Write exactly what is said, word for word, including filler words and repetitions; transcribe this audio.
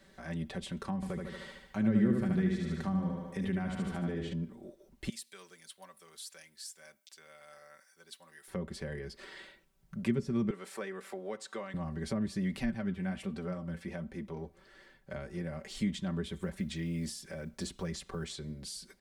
and you touched on conflict. I know your foundation, the Congo International Foundation, peace building is one of those things that uh, that is one of your focus areas. Give us a little bit of a flavor for what's going on, because obviously you can't have international development if you have people, uh, you know, huge numbers of refugees, uh, displaced persons,